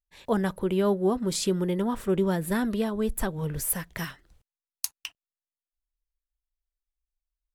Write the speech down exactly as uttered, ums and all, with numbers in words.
Ona kũrĩ ũguo, mũciĩ mũnene wa bũrũri wa Zambia wĩtagwo Lusaka.